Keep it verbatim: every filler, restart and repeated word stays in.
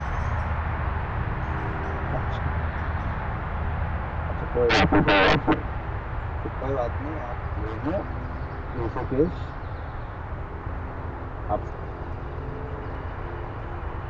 अच्छा कोई कोई बात नहीं, आप ये ऋषिकेश आप